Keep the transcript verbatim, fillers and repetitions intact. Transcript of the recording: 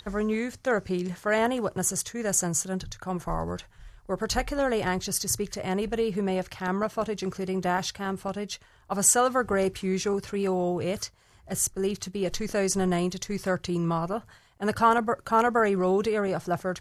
have renewed their appeal for any witnesses to this incident to come forward. We're particularly anxious to speak to anybody who may have camera footage, including dash cam footage, of a silver grey Peugeot three thousand eight. It's believed to be a two thousand nine to two thousand thirteen model in the Conor- Connerbury Road area of Lifford,